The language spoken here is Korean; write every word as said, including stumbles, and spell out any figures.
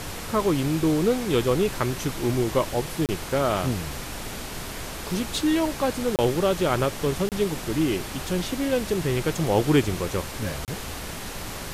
하고 인도는 여전히 감축 의무가 없으니까 음. 구십칠 년까지는 억울하지 않았던 선진국들이 이천십일 년쯤 되니까 좀 억울해진 거죠. 네.